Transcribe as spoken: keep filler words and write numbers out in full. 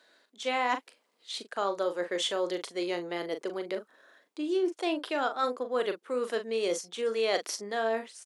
Jack, she called over her shoulder to the young man at the window, do you think your uncle would approve of me as Juliet's nurse?